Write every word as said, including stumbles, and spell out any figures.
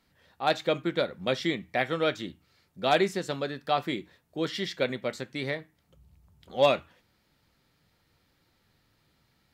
आज computer, machine, technology, गाड़ी से संबंधित काफी कोशिश करनी पड़ सकती है और